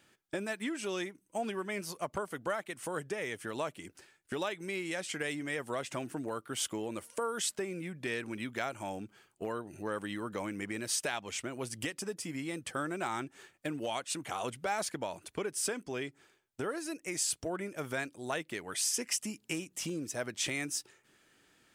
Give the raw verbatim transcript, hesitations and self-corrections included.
And that usually only remains a perfect bracket for a day if you're lucky. If you're like me, yesterday you may have rushed home from work or school, and the first thing you did when you got home or wherever you were going, maybe an establishment, was to get to the T V and turn it on and watch some college basketball. To put it simply, there isn't a sporting event like it where sixty-eight teams have a chance